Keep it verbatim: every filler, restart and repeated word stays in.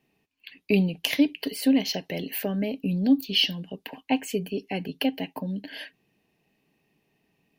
Une crypte sous la chapelle formait une antichambre pour accéder à des catacombes.